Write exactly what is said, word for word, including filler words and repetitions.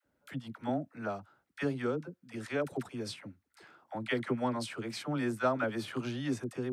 pudiquement la période des réappropriations. En quelques mois d'insurrection, les armes avaient surgi et s'étaient